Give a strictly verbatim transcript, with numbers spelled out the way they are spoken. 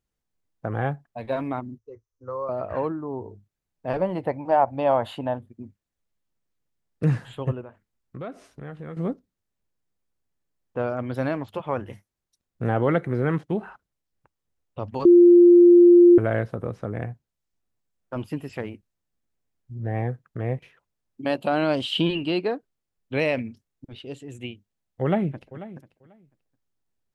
تمام. اجمع من تك اللي هو اقول له اعمل لي تجميعة ب مية وعشرين الف جنيه الشغل ده. بس مية وعشرين ألف بس. ده ميزانية مفتوحة ولا ايه؟ انا بقول لك الميزانيه مفتوح. طب بص، لا يا ساتر سلام. خمسين تسعين تمام ماشي. مية وتمنية وعشرين جيجا رام، مش اس اس دي. قليل. قليل.